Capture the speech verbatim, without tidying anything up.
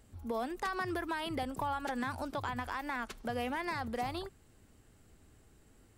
Bon, taman bermain dan kolam renang untuk anak-anak. Bagaimana, berani?